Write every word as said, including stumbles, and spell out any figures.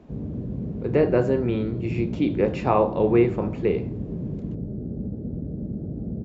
but that doesn't mean you should keep your child away from play